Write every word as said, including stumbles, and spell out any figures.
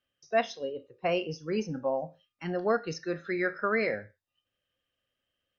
especially if the pay is reasonable and the work is good for your career.